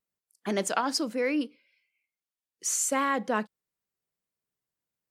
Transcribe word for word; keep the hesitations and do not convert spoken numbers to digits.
And it's also very sad documentary.